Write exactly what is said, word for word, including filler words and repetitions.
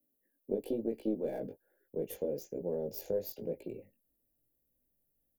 WikiWikiWeb, which was the world's first wiki.